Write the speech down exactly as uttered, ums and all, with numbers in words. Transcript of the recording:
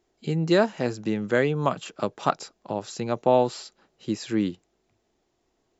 India has been very much a part of Singapore's history